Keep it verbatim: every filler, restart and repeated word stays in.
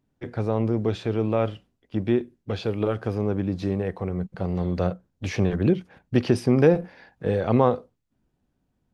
kazandığı başarılar gibi başarılar kazanabileceğini ekonomik anlamda düşünebilir. Bir kesimde e, ama